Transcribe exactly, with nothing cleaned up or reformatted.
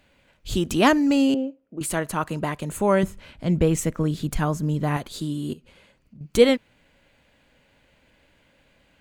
He D M'd me. We started talking back and forth. And basically he tells me that he didn't